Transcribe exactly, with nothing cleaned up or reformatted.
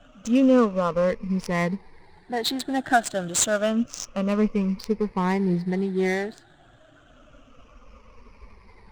"Do you know, Robert," he said, "that she's been accustomed to servants and everything superfine these many years?"